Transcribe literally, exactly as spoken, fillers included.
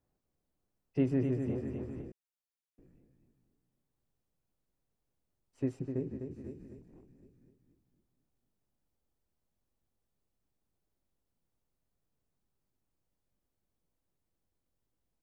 Sí, sí, sí, sí, sí. Sí, sí, sí.